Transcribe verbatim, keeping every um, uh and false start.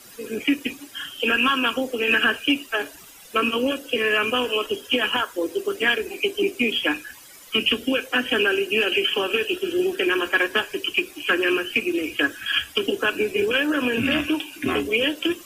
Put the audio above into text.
sisi kuna mama huko na hakika mama wote ambao mtasikia hapo tuko tayari kukitisha tuchukue personal juu ya vifua vyetu tuzunguke na makaratasi tukikusanya masignature tukukabidhi wewe mwenzetu ndugu yetu